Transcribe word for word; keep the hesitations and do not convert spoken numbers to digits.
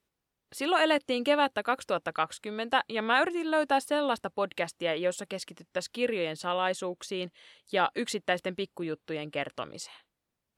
Silloin elettiin kevättä kaksituhattakaksikymmentä ja mä yritin löytää sellaista podcastia, jossa keskityttäisiin kirjojen salaisuuksiin ja yksittäisten pikkujuttujen kertomiseen.